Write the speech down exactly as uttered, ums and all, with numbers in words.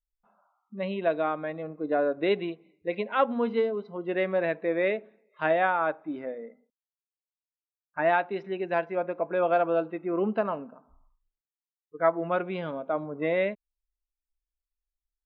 नहीं लगा, मैंने उनको इजाजत दे दी, लेकिन अब मुझे उस हुजरे में रहते हुए हया आती है। हया आती इसलिए कि जाहिर सी बात है कपड़े वगैरह बदलती थी, रूम था ना उनका, तो अब उम्र भी है, तब मुझे